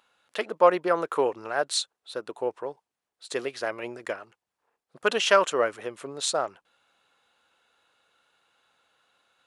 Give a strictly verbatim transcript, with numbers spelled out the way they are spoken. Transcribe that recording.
"Take the body beyond the cordon, lads," said the corporal, still examining the gun, "and put a shelter over him from the sun."